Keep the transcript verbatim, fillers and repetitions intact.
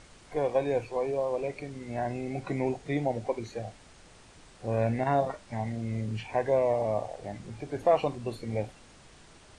غالية شوية، ولكن يعني ممكن نقول قيمة مقابل سعر. آه، إنها يعني مش حاجة، يعني أنت بتدفع عشان تتبسط من الآخر.